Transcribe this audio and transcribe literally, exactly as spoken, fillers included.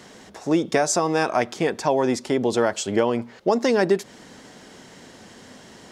Complete guess on that. I can't tell where these cables are actually going. One thing I did